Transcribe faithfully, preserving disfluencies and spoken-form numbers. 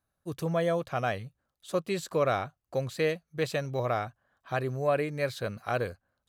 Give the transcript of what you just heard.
उथुमायाव थानाय छत्तीसगढ़आ गंसे बेसेन बह्रा हारिमुआरि नेरसोन आरो